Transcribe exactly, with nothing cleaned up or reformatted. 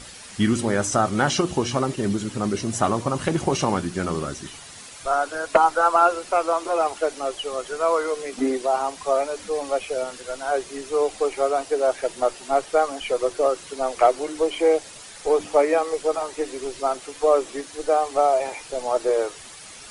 دیروز میسر نشد. خوشحالم که امروز میتونم بهشون سلام کنم. خیلی خوش آمدید جناب وزیر. بله، بنده عرض سلام دارم خدمت شما جناب آقای امیدی و همکارانتون و شنوندگان عزیز و خوشحالم که در خدمتتون هستم. انشالله کارتونم قبول باشه. عذرخواهی هم میکنم که دیروز من تو بازدید بودم و احتمال